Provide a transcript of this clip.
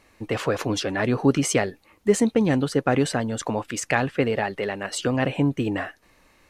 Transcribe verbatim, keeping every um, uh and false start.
Fue funcionario judicial, desempeñándose varios años como fiscal federal de la nación argentina.